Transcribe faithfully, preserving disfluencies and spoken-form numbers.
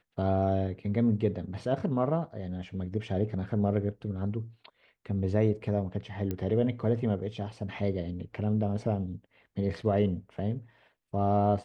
فكان جامد جدا. بس اخر مره يعني عشان ما اكدبش عليك، انا اخر مره جبته من عنده كان مزيت كده وما كانش حلو تقريبا، الكواليتي ما بقتش احسن حاجه يعني. الكلام ده مثلا من اسبوعين، فاهم؟